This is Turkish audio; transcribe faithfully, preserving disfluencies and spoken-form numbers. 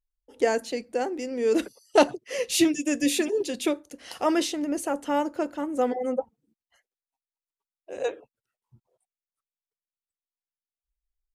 Gerçekten bilmiyorum. Şimdi de düşününce çok ama şimdi mesela Tarık Akan zamanında e,